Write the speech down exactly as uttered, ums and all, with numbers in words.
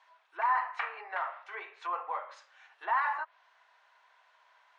Latina, three, so it works. Last